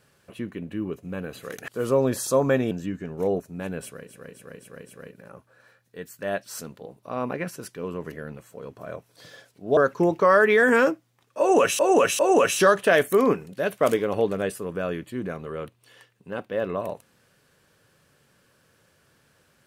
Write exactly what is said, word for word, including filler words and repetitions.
you can do with Menace right now. There's only so many you can roll with Menace race, race, race, race right now. It's that simple. Um, I guess this goes over here in the foil pile. What a cool card here, huh? Oh, a, oh, a, oh, a Shark Typhoon. That's probably going to hold a nice little value, too, down the road. Not bad at all.